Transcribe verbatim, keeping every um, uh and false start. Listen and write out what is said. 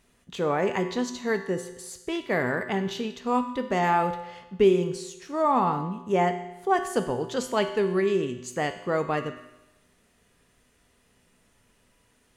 Joy, I just heard this speaker and she talked about being strong yet flexible, just like the reeds that grow by the